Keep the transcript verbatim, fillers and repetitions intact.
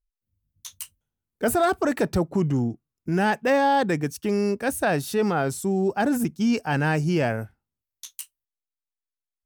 Ƙasar Afirka ta Kudu na ɗaya daga cikin ƙasashe masu arziki a nahiyar.